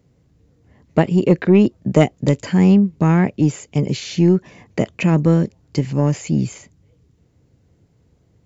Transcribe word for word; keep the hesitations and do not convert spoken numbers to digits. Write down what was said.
But he agreed that the time bar is an issue that troubles divorcees.